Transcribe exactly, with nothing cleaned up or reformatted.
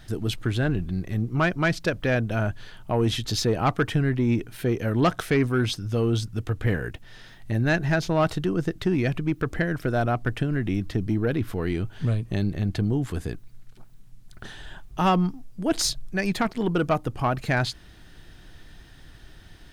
that was presented. And, and my, my stepdad uh, always used to say, opportunity fa- or luck favors those the prepared. And that has a lot to do with it, too. You have to be prepared for that opportunity to be ready for you, right, and, and to move with it. Um, what's now? You talked a little bit about the podcast.